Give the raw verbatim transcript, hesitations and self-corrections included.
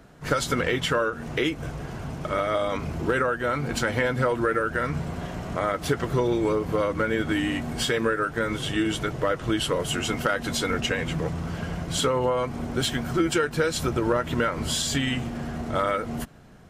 Custom H R eight um, radar gun. It's a handheld radar gun, uh, typical of uh, many of the same radar guns used by police officers. In fact, it's interchangeable. So uh, this concludes our test of the Rocky Mountain C. Uh,